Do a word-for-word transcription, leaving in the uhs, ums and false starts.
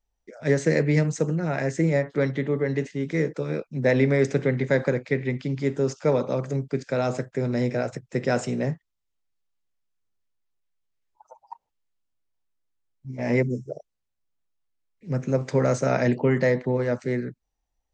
जैसे अभी हम सब ना ऐसे ही हैं ट्वेंटी टू ट्वेंटी थ्री के, तो दिल्ली में इस तो ट्वेंटी फाइव का रखे ड्रिंकिंग की, तो उसका बताओ कि तुम कुछ करा सकते हो नहीं करा सकते, क्या सीन है? मैं ये बोल रहा हूँ, मतलब थोड़ा सा अल्कोहल टाइप हो या फिर